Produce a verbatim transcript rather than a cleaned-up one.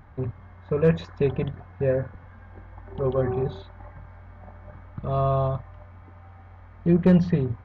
So let's check it here, properties. Uh, you can see